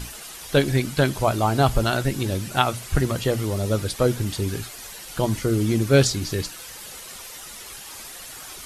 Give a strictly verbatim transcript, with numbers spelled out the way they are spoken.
don't think don't quite line up. And I think, you know, out of pretty much everyone I've ever spoken to that's gone through a university system,